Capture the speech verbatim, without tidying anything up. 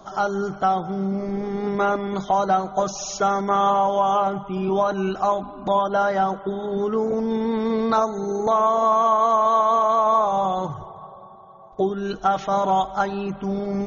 سألتهم من خلق السماوات والأرض ليقولن الله قل أفرأيتم